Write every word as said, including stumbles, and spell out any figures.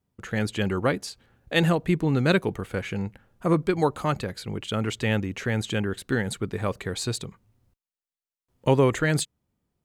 transgender rights and help people in the medical profession have a bit more context in which to understand the transgender experience with the healthcare system. Although trans